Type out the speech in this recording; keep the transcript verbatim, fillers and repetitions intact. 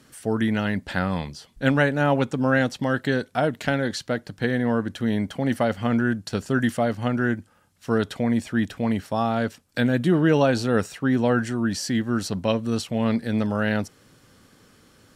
forty-nine pounds. And right now with the Marantz market, I would kind of expect to pay anywhere between twenty-five hundred to thirty-five hundred for a twenty-three twenty-five. And I do realize there are three larger receivers above this one in the Marantz.